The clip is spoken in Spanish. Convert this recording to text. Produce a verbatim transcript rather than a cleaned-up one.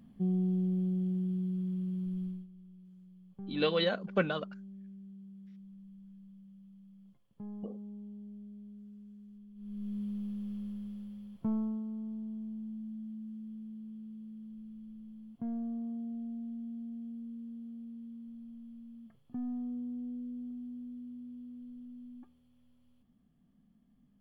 Y luego ya, pues nada.